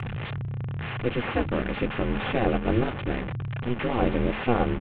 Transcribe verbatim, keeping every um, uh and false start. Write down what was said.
which is separated from the shell of a nutmeg and dried in the sun.